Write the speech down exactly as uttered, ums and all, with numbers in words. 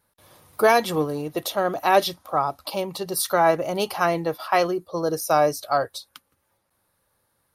Gradually, the term agitprop came to describe any kind of highly politicized art.